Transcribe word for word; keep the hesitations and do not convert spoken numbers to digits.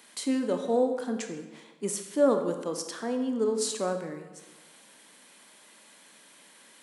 Two, the whole country is filled with those tiny little strawberries.